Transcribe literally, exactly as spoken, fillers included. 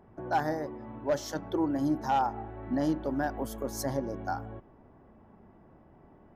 लगता है वह शत्रु नहीं था, नहीं तो मैं उसको सह लेता।